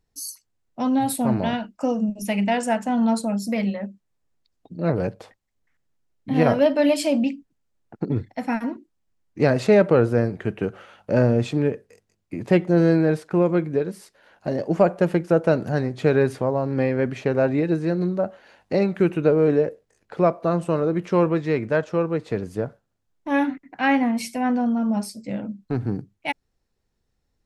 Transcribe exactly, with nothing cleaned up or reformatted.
Ondan Tamam. sonra kılığımıza gider. Zaten ondan sonrası belli. Evet. Ee, Ya Ve böyle şey bir efendim. yani şey yaparız en kötü. Ee, şimdi tekneden ineriz, klaba gideriz. Hani ufak tefek zaten hani çerez falan meyve bir şeyler yeriz yanında. En kötü de böyle klaptan sonra da bir çorbacıya gider çorba içeriz ya. Ha, aynen işte ben de ondan bahsediyorum. Hı hı.